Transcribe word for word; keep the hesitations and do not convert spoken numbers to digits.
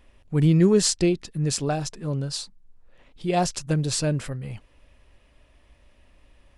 When he knew his state in this last illness, he asked them to send for me.